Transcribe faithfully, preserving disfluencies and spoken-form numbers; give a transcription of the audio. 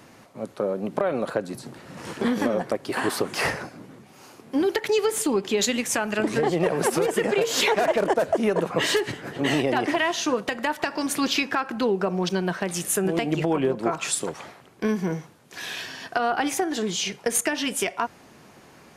Это неправильно ходить на таких высоких. Ну так невысокие же, Александр Андреевич. Для меня высокие, как ортопеду. Так, хорошо. Тогда в таком случае как долго можно находиться на таких каблуках? Не более двух часов. Александр Ильич, скажите, а